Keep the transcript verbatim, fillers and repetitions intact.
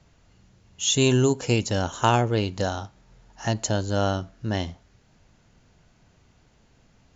She looked hurried at the man.